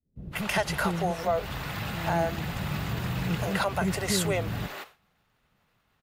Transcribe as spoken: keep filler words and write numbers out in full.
can catch a couple of rope um, and come back to this swim.